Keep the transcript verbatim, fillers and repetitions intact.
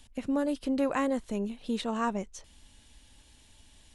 If money can do anything, he shall have it.